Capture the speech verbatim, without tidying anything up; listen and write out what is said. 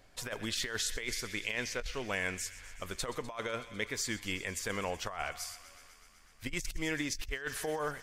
so that we share space of the ancestral lands of the Tocobaga, Miccosukee, and Seminole tribes. These communities cared for